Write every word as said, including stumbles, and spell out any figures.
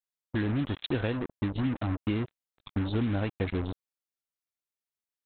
Le nom de Sirel désigne un gué, une zone marécageuse.